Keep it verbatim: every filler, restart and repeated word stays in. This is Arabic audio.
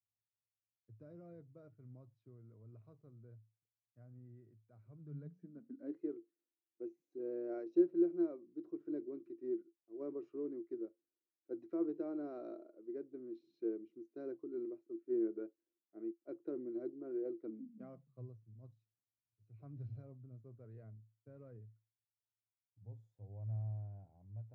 انت ايه رأيك بقى في الماتش وال- واللي حصل ده؟ يعني انت الحمد لله كسبنا في الاخر. بس آه، شايف ان احنا بيدخل فينا جوان كتير، هو انا برشلوني وكده. فالدفاع بتاعنا بجد مش مش مستاهل كل اللي بيحصل فينا ده. يعني اكتر من هجمة الريال كان يعرف يخلص الماتش. بس الحمد لله ربنا ستر. يعني انت ايه رأيك؟ بص، هو انا عامه